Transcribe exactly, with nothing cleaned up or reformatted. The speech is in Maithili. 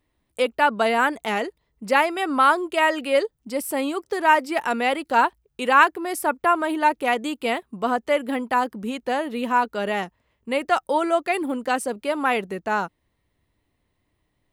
एकटा बयान आयल जाहिमे मांग कयल गेल जे संयुक्त राज्य अमेरिका इराक मे सबटा महिला कैदी केँ बहत्तरि घंटाक भीतर रिहा करए नहि तँ ओ लोकनि हुनका सभ के मारि देताह।